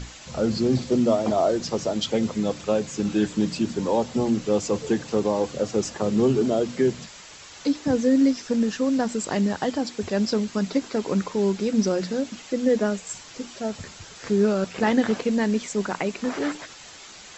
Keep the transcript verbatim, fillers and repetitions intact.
Also ich finde eine Alterseinschränkung ab dreizehn definitiv in Ordnung, da es auf TikTok auch F S K null Inhalt gibt. Ich persönlich finde schon, dass es eine Altersbegrenzung von TikTok und Co. geben sollte. Ich finde, dass TikTok für kleinere Kinder nicht so geeignet ist.